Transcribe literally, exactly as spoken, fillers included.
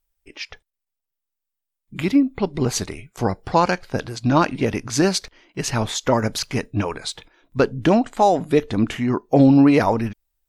Getting publicity for a product that does not yet exist is how startups get noticed. But don't fall victim to your own reality.